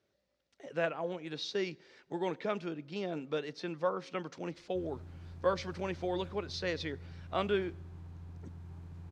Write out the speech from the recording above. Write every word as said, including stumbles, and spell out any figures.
that I want you to see. We're going to come to it again, but it's in verse number twenty-four. Verse number twenty-four, look what it says here. Unto